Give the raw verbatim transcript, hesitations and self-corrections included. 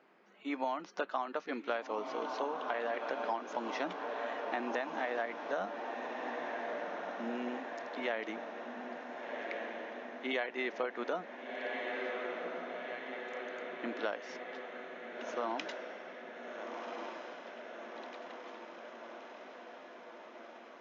he wants the count of employees also. So I write the count function and then I write the mm, E I D. E I D refer to the employees. From